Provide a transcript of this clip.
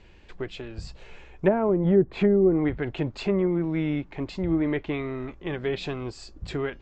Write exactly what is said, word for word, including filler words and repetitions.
which is now in year two, and we've been continually, continually making innovations to it